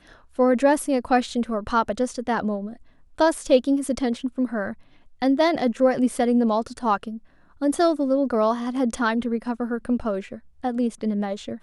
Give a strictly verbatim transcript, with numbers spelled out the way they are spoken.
for addressing a question to her papa just at that moment, thus taking his attention from her, and then adroitly setting them all to talking, until the little girl had had time to recover her composure, at least in a measure.